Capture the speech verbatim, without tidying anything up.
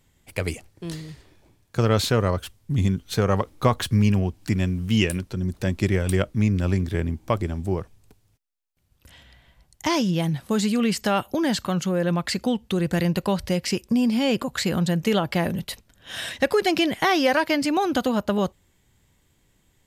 ehkä vie. Mm. Katsotaan seuraavaksi, mihin seuraava kaksiminuuttinen vie. Nyt on nimittäin kirjailija Minna Lindgrenin Pakinan vuoro. Äijän voisi julistaa Unescon suojelemaksi kulttuuriperintökohteeksi, niin heikoksi on sen tila käynyt. Ja kuitenkin äijä rakensi monta tuhatta vuotta